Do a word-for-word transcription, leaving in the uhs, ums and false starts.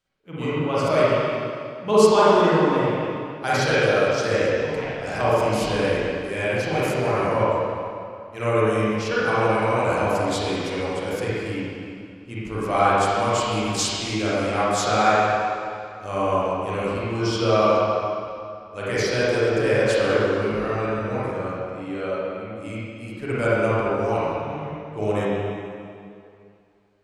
It was like, most likely it will remain. I said uh, say, okay. A healthy say. Yeah, it's only four in a row. You know what I mean? Sure. I want, I want a healthy Zay Jones. I think he he provides much needed speed on the outside. Um, you know, he was, uh, like I said the other day, that's right, we were early in the morning, uh, he, uh, he, he could have been a number one going in